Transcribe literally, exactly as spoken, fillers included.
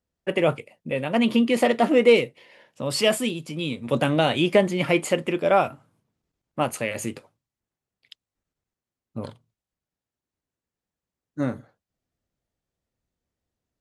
れてるわけ。で、長年研究された上で、その押しやすい位置にボタンがいい感じに配置されてるから、まあ使いやすいと。そう。うん。